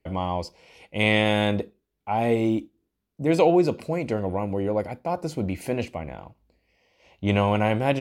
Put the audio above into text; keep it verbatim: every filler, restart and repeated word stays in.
miles. And I, there's always a point during a run where you're like, I thought this would be finished by now, you know, and I imagine